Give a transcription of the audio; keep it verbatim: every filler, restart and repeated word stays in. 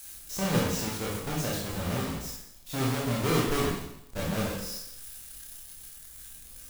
Some of it seems to have princess with her maidens. She was looking really pretty, but nervous.